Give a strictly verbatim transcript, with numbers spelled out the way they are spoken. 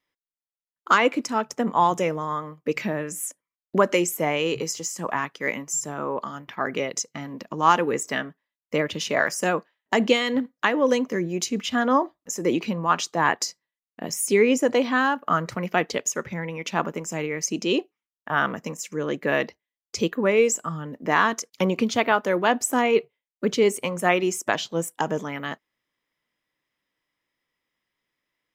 I could talk to them all day long because what they say is just so accurate and so on target and a lot of wisdom there to share. So again, I will link their YouTube channel so that you can watch that uh, series that they have on twenty-five tips for parenting your child with anxiety or O C D. Um, I think it's really good takeaways on that. And you can check out their website, which is Anxiety Specialists of Atlanta.